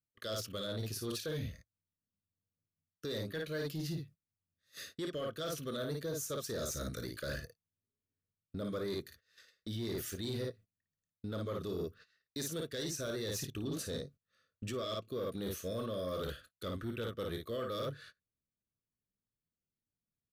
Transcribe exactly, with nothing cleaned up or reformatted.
Podcast بنانے کی سوچ رہے ہیں تو اینکر ٹرائی کیجیے. یہ پوڈ کاسٹ بنانے کا سب سے آسان طریقہ ہے. نمبر ایک، یہ فری ہے. نمبر دو، اس میں کئی سارے ایسے ٹولز ہیں جو آپ کو اپنے فون اور کمپیوٹر پر ریکارڈ اور